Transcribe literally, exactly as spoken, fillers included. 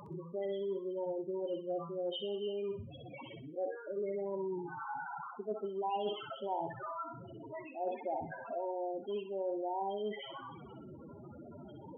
the same, we're going to do it exactly what I showed you. And then, um, pick up the live class. Like that. Uh, these are live.